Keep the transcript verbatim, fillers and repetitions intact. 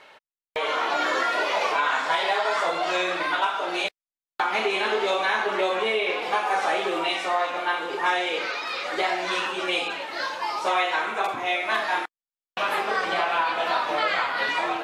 ใช้แล้วก็ส่งคืนมารับตรงนี้ฟังให้ดีนะคุณโยมนะคุณโยมที่พักอาศัยอยู่ในซอยกำนันอุทัยยังมีคลินิกซอยหลังกำแพงหน้ากัน